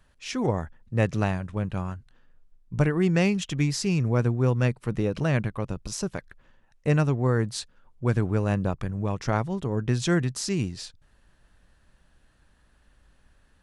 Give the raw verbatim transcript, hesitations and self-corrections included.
"Sure," Ned Land went on. "But it remains to be seen whether we'll make for the Atlantic or the Pacific. In other words, whether we'll end up in well-traveled or deserted seas."